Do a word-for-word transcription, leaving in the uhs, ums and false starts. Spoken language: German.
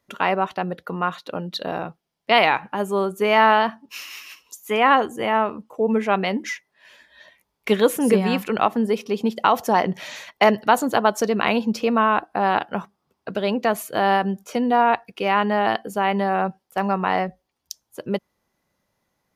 Dreibach damit gemacht und äh, ja, ja, also sehr, sehr, sehr komischer Mensch. Gerissen, sehr. gewieft und offensichtlich nicht aufzuhalten. Ähm, was uns aber zu dem eigentlichen Thema äh, noch bringt, dass ähm, Tinder gerne seine, sagen wir mal, mit